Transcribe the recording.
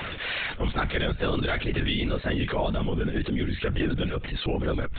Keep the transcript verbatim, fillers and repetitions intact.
De snackade en stund, drack lite vin och sen gick Adam och den utomjordiska bjuden upp till sovrummet.